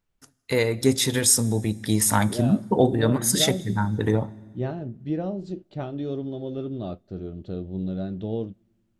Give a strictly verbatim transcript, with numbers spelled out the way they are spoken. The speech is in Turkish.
e, geçirirsin bu bilgiyi sanki? Ya Nasıl oluyor? Nasıl biraz şekillendiriyor? yani birazcık kendi yorumlamalarımla aktarıyorum tabii bunları. Yani doğru